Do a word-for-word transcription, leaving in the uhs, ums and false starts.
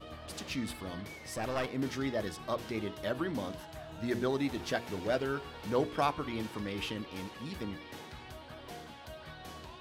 to choose from, satellite imagery that is updated every month, the ability to check the weather, know property information, and even